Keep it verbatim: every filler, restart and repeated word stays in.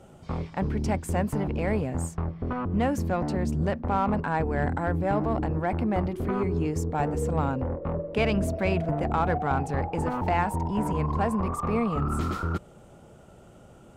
and protect sensitive areas. Nose filters, lip balm, and eyewear are available and recommended for your use by the salon. Getting sprayed with the Auto Bronzer is a fast, easy, and pleasant experience.